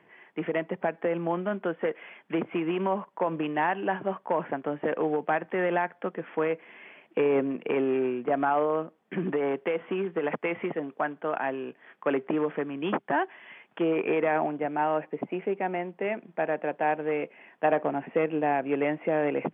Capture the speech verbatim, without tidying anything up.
diferentes partes del mundo, entonces decidimos combinar las dos cosas. Entonces hubo parte del acto que fue eh, el llamado de tesis, de las tesis en cuanto al colectivo feminista, que era un llamado específicamente para tratar de dar a conocer la violencia del